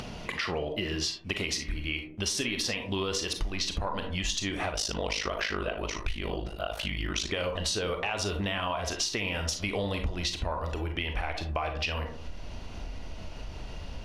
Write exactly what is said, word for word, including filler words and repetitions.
control is the K C P D. The city of Saint Louis, its police department used to have a similar structure that was repealed a few years ago. And so as of now, as it stands, the only police department that would be impacted by the joint